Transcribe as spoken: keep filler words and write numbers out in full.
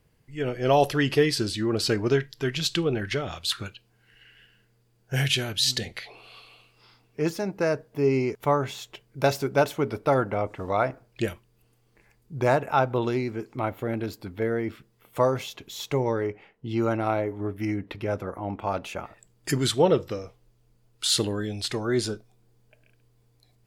you know, in all three cases, you want to say, well, they're they're just doing their jobs, but their jobs stink. Isn't that the first? That's the, that's with the third doctor, right? Yeah. That, I believe, my friend, is the very first story you and I reviewed together on Podshot. It was one of the Silurian stories that